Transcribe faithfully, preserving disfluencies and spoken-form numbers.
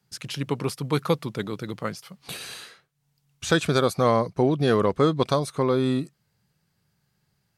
czyli po prostu bojkotu tego, tego państwa. Przejdźmy teraz na południe Europy, bo tam z kolei